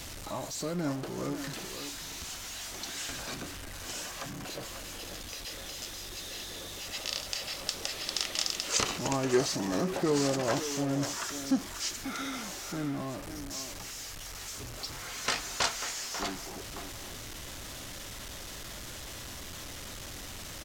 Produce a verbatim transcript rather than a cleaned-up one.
Also an envelope. Well, I guess I'm gonna peel that off then. Why not?